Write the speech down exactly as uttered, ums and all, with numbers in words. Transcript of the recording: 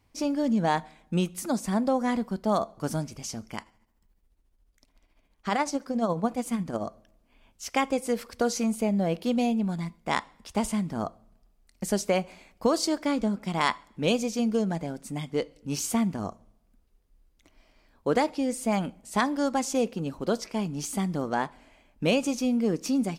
新宮にはみっつの参道があることをご存知でしょうか。原宿の表参道、地下鉄副都心線の駅名にもなった北参道、そして甲州街道から明治神宮までをつなぐ西参道。小田急線三宮橋駅にほど近い西参道は、明治神宮鎮座